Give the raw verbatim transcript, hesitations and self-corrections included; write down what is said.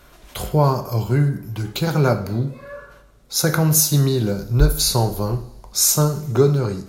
trois rue de Kerlabou, cinquante-six mille neuf cent vingt Saint-Gonery